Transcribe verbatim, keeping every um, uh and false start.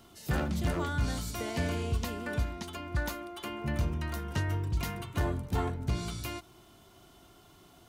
Don't you wanna stay?